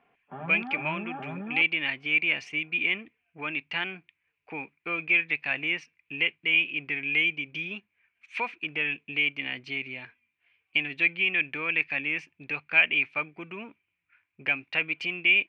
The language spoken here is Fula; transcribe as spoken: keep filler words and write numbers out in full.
banki maundudu leydi Nigeria C B N woni tan ko ƴogirde kalis leɗɗe e nder leydi ndi fof e nder leydi Nigeria. Eno jogino dole kalis dokkaɗe e faggudu ngam tabitinde